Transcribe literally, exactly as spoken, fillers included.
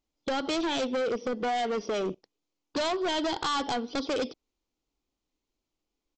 Your behavior is embarrassing. Go learn the art of social interaction.